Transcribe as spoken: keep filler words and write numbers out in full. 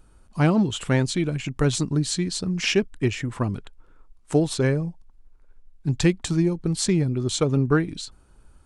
I almost fancied I should presently see some ship issue from it, full sail, and take to the open sea under the southern breeze.